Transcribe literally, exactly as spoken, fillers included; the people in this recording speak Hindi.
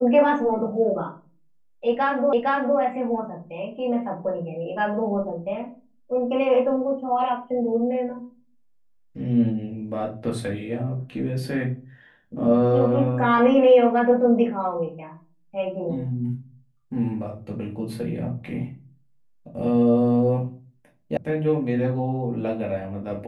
उनके पास वोट होगा। एक आध दो एक आध दो ऐसे हो सकते हैं, कि मैं सबको नहीं कह रही, एक आध दो हो सकते हैं। उनके लिए तुम कुछ और ऑप्शन ढूंढ लेना। हम्म, बात तो सही है आपकी वैसे। आ, क्योंकि काम ही नहीं होगा तो तुम दिखाओगे क्या, है कि नहीं। हम्म, हम्म, बात तो बिल्कुल सही है आपकी। अ, यहाँ पे जो मेरे को लग रहा है, मतलब